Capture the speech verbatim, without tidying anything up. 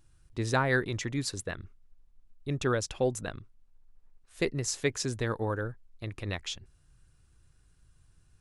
Desire introduces them. Interest holds them. Fitness fixes their order and connection.